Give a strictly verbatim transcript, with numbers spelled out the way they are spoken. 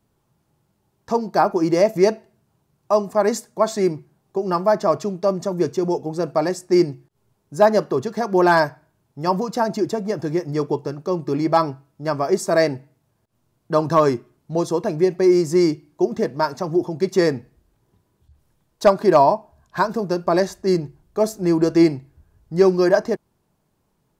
Thông cáo của i đê ép viết, ông Faris Qasim cũng nắm vai trò trung tâm trong việc chiêu mộ công dân Palestine, gia nhập tổ chức Hezbollah, nhóm vũ trang chịu trách nhiệm thực hiện nhiều cuộc tấn công từ Liban nhằm vào Israel. Đồng thời, một số thành viên pê i giê cũng thiệt mạng trong vụ không kích trên. Trong khi đó, hãng thông tấn Palestine Quds News đưa tin, nhiều người đã thiệt